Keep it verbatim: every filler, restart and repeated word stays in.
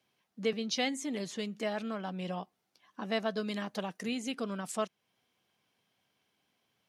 De Vincenzi nel suo interno l'ammirò: aveva dominato la crisi con una forza